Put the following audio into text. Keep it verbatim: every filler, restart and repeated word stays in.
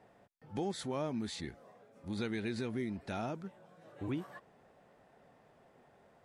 Bonsoir, monsieur. Vous avez réservé une table? Oui.